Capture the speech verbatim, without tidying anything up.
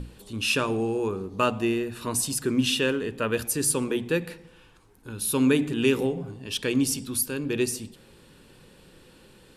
Tinxao, Bade, Francisque Michel eta bertze zonbeitek, zonbeit lero eskaini zituzten berezik.